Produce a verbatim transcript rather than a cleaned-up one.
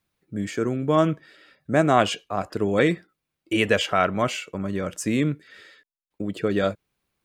műsorunkban. Ménage à Trois, Édes hármas a magyar cím, úgyhogy a